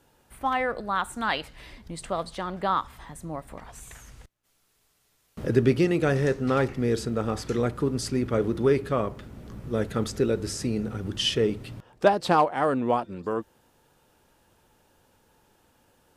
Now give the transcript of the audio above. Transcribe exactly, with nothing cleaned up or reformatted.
Fire last night. News twelve's John Goff has more for us. At the beginning I had nightmares in the hospital. I couldn't sleep. I would wake up like I'm still at the scene. I would shake. That's how Aaron Rottenberg